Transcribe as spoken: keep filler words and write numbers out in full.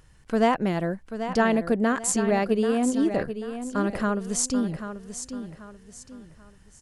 For that matter, For that Dinah matter, could not see Dinah Raggedy Ann either, on account of the steam.